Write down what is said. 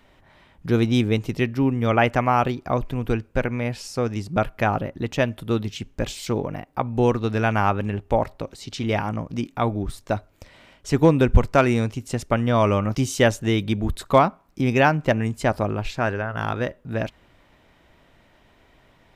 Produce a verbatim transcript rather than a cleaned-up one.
Giovedì ventitré giugno l'Aita Mari ha ottenuto il permesso di sbarcare le centododici persone a bordo della nave nel porto siciliano di Augusta. Secondo il portale di notizie spagnolo Noticias de Guipúzcoa, i migranti hanno iniziato a lasciare la nave verso